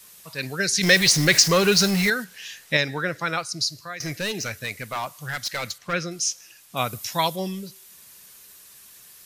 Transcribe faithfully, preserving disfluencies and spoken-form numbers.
And we're going to see maybe some mixed motives in here, and we're going to find out some surprising things, I think, about perhaps God's presence, uh, the problems